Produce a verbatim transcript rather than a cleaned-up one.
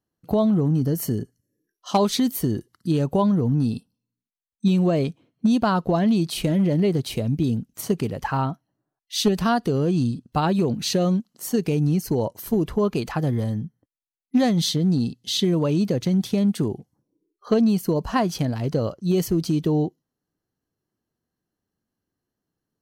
光荣你的子，好使子也光荣你，因为你把管理全人类的权柄赐给了他，使他得以把永生赐给你所付托给他的人，认识你是唯一的真天主，和你所派遣来的耶稣基督。